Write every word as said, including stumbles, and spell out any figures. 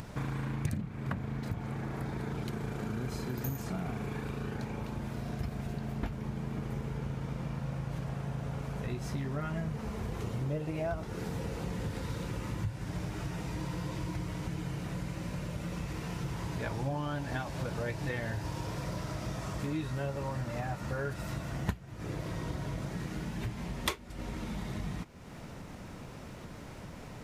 And this is inside. A C running, humidity out. Got one output right there. Could use another one in the aft berth.